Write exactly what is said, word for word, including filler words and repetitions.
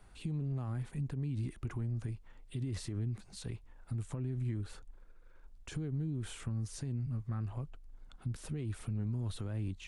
human life intermediate between the idiocy of infancy and the folly of youth, two removes from the sin of manhood, and three from remorse of age.